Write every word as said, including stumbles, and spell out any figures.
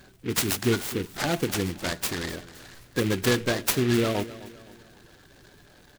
which is good for pathogenic bacteria, then the dead bacterial